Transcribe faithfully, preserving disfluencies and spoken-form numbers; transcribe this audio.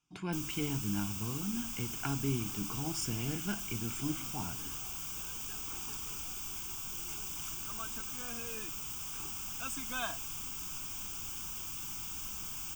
Antoine-Pierre de Narbonne est abbé de Grand-Selve et de Fontfroide.